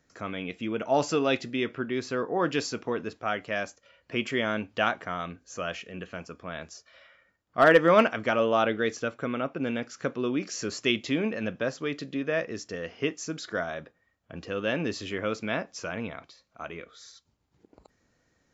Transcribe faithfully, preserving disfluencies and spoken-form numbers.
coming. If you would also like to be a producer or just support this podcast, patreon.com slash indefensive plants. All right, everyone, I've got a lot of great stuff coming up in the next couple of weeks, so stay tuned, and the best way to do that is to hit subscribe. Until then, this is your host, Matt, signing out. Adios.